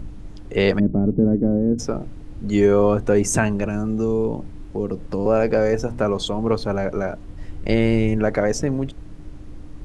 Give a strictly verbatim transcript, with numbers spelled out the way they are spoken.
Eh, me parte la cabeza. Yo estoy sangrando por toda la cabeza hasta los hombros. O sea, la, la- en la cabeza hay mucho